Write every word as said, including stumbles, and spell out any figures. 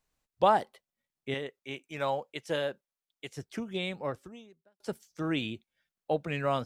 but it, it you know, it's a it's a two game or three best of three opening round